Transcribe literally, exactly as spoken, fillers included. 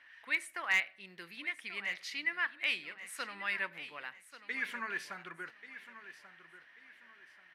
Questo è Indovina chi viene al cinema e io sono Moira Bugola. E io sono Alessandro Bertone.